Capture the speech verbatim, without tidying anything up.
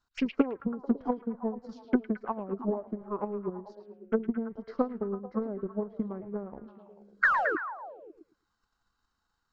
She felt Mister Tulkinghorn's suspicious eyes watching her always, and began to tremble in dread of what he might know.